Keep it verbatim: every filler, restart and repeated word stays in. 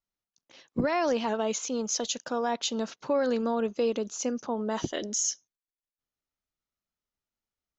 Rarely have I seen such a collection of poorly motivated simple methods.